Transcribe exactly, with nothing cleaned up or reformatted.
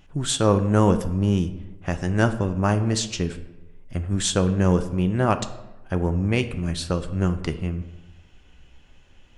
Whoso knoweth me hath enough of my mischief, and whoso knoweth me not, I will make myself known to him.